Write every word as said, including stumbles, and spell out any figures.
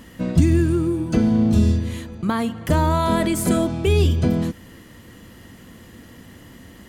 You, my God, is so big.